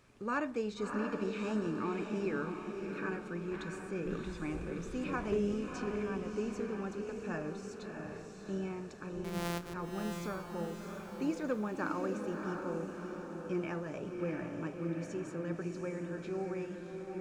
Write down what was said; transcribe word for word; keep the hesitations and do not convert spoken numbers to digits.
A lot of these just need to be hanging on an ear, kind of for you to see. Just ran through. See how they need to kind of, these are the ones with the post, and I love how one circle, these are the ones I always see people in L A wearing, like when you see celebrities wearing her jewelry.